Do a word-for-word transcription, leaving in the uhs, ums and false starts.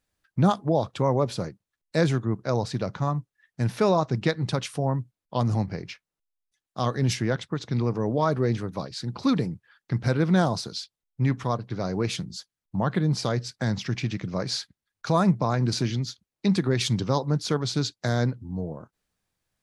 not walk to our website, ezra group l l c dot com, and fill out the Get in Touch form on the homepage. Our industry experts can deliver a wide range of advice, including competitive analysis, new product evaluations, market insights and strategic advice, client buying decisions, integration development services, and more.